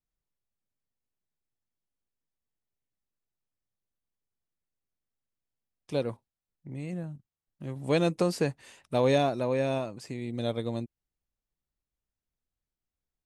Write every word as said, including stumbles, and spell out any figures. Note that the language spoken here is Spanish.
Claro. Mira. Es buena entonces. La voy a, la voy a, si me la recomiendo.